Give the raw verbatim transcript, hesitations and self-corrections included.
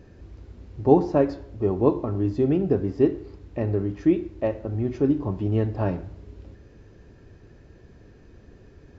both sides will work on resuming the visit and the retreat at a mutually convenient time